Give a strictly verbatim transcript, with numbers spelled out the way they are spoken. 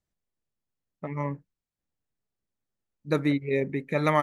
اه، ده بي... بيتكلم